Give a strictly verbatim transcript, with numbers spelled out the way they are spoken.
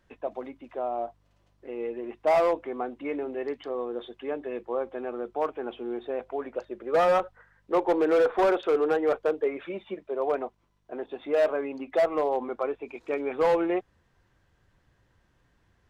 esta política eh, del Estado que mantiene un derecho de los estudiantes de poder tener deporte en las universidades públicas y privadas, no con menor esfuerzo, en un año bastante difícil, pero bueno, la necesidad de reivindicarlo me parece que este año es doble.